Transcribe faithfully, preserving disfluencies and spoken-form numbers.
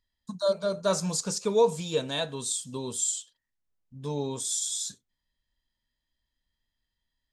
da- da- das músicas que eu ouvia, né? Dos, dos, dos